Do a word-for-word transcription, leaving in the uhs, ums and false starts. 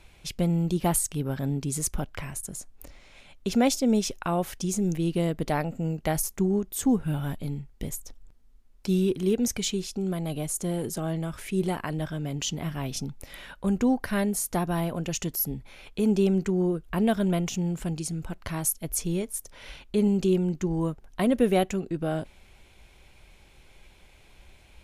Ich bin die Gastgeberin dieses Podcastes. Ich möchte mich auf diesem Wege bedanken, dass du Zuhörerin bist. Die Lebensgeschichten meiner Gäste sollen noch viele andere Menschen erreichen. Und du kannst dabei unterstützen, indem du anderen Menschen von diesem Podcast erzählst, indem du eine Bewertung über